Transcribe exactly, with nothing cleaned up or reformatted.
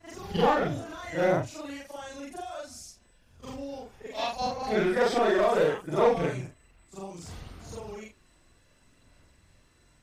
Yeah, yeah. Actually, it finally does. The wall. It got, oh, oh, oh. That's how you got it. It's open. So, so we.